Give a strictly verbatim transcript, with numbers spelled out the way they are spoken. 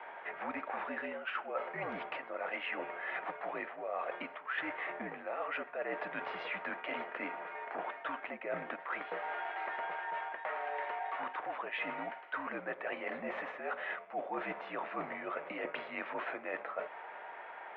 Vous découvrirez un choix unique dans la région. Vous pourrez voir et toucher une large palette de tissus de qualité pour toutes les gammes de prix. Vous trouverez chez nous tout le matériel nécessaire pour revêtir vos murs et habiller vos fenêtres.